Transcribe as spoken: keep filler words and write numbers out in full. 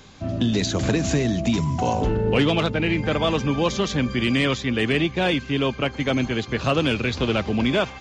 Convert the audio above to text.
Les ofrece el tiempo. Hoy vamos a tener intervalos nubosos en Pirineos y en la Ibérica y cielo prácticamente despejado en el resto de la comunidad.